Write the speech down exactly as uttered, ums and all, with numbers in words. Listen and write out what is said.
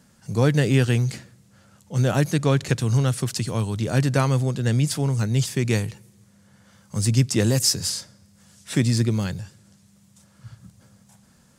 ein goldener Ehering und eine alte Goldkette und hundertfünfzig Euro. Die alte Dame wohnt in der Mietswohnung, hat nicht viel Geld. Und sie gibt ihr Letztes für diese Gemeinde.